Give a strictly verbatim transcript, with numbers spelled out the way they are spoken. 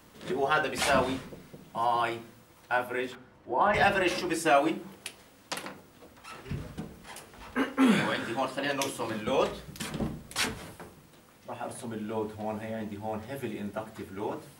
اللي هو هذا بيساوي اي افريج، واي افريج شو بيساوي؟ وعندي هون خلينا نرسم اللود. راح ارسم اللود هون، هي عندي هون هيفلي اندكتيف لود.